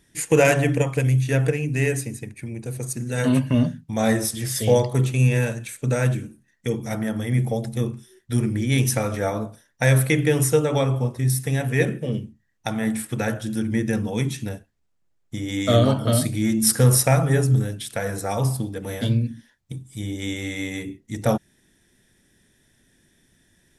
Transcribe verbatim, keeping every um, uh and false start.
dificuldade propriamente de aprender, assim, sempre tive muita facilidade, Uhum. mas de Sim. foco eu tinha dificuldade. Eu, a minha mãe me conta que eu dormia em sala de aula. Aí eu fiquei pensando agora o quanto isso tem a ver com a minha dificuldade de dormir de noite, né? E não Aham. conseguir descansar mesmo, né? De estar exausto de manhã. Sim. E, e,